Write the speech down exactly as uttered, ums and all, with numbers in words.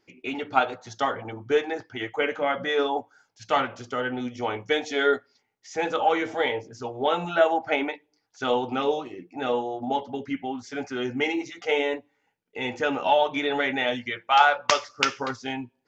in your pocket to start a new business, pay your credit card bill, to start to start a new joint venture. Send it to all your friends. It's a one level payment, so no, you know, multiple people. Send it to as many as you can, and tell them to all get in right now. You get five bucks per person